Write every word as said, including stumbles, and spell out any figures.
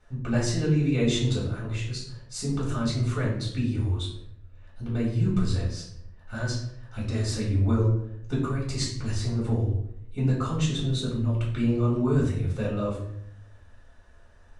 and blessed alleviations of anxious, sympathizing friends be yours, and may you possess, as I dare say you will, the greatest blessing of all, in the consciousness of not being unworthy of their love.